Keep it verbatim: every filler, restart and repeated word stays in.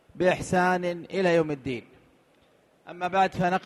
بإحسان إلى يوم الدين. أما بعد، فنقرأ